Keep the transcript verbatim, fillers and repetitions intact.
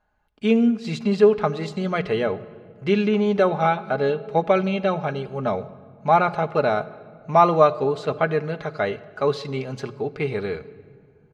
इं जिस्निजौ थामजिस्नि मायथाइयाव दिल्लीनि दावहा आरो भोपालनि दावहानि उनाव माराठाफोरा मालवाखौ सोफादेरनो थाखाय गावसिनि ओनसोलखौ फेहेरो।